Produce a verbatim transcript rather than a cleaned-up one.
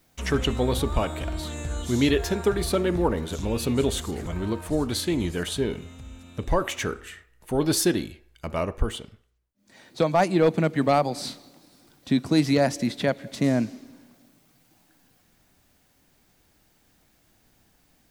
Church of Melissa podcast. We meet at ten thirty Sunday mornings at Melissa Middle School, and we look forward to seeing you there soon. The Parks Church, for the city, about a person. So I invite you to open up your Bibles to Ecclesiastes chapter ten.